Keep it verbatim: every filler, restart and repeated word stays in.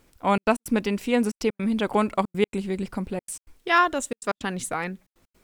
Und das ist mit den vielen Systemen im Hintergrund auch wirklich, wirklich komplex. Ja, das wird es wahrscheinlich sein.